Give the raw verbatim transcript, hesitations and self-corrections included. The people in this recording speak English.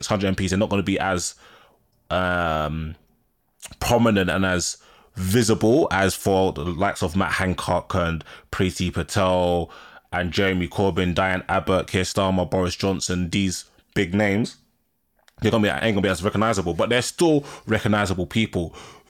it's one hundred M Ps. They're not going to be as um, prominent and as visible as for the likes of Matt Hancock and Priti Patel and Jeremy Corbyn, Diane Abbott, Keir Starmer, Boris Johnson, these big names. They're gonna be ain't gonna be as recognizable, but they're still recognizable people